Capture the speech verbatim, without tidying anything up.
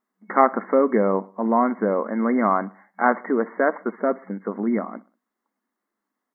Cacafogo, Alonso, and Leon as to assess the substance of Leon.